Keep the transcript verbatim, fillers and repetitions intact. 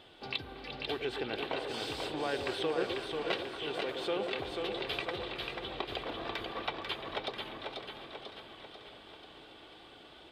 We're just gonna just gonna slide this over, this over, just like so, so, so.